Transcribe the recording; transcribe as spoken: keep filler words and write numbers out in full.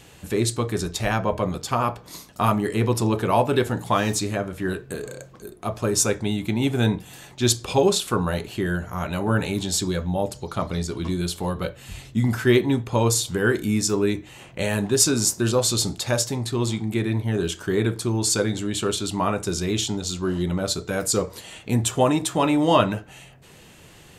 Facebook is a tab up on the top. Um, you're able to look at all the different clients you have. If you're a place like me, you can even just post from right here. Uh, now we're an agency, we have multiple companies that we do this for, but you can create new posts very easily. And this is, there's also some testing tools you can get in here. There's creative tools, settings, resources, monetization. This is where you're gonna mess with that. So in twenty twenty-one,